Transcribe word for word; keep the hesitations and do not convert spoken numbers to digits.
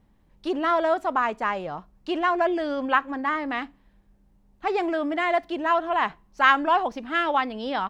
กินเหล้าแล้วสบายใจเหรอกินเหล้าแล้วลืมรักมันได้ไหมถ้ายังลืมไม่ได้แล้วกินเหล้าเท่าไหร่สามร้อยหกสิบห้าวันอย่างนี้เหรอ